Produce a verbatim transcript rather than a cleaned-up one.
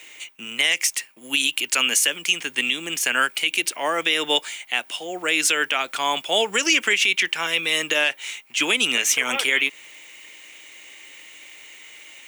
next week. It's on the seventeenth at the Newman Center. Tickets are available at paul razor dot com. Paul, really appreciate your time and uh, joining us here on K R D.